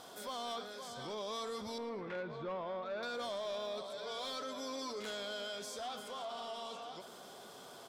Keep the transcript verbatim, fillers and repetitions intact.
قربون زائرات قربون صفات